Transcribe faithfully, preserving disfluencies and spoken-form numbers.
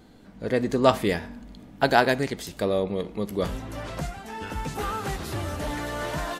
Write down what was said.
Ready to Love ya. Agak-agak mirip sih kalau menurut gua.